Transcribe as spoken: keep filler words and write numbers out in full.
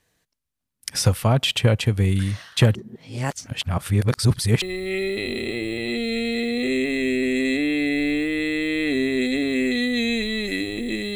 Să faci ceea ce vei, ceea ce așa fie subziești.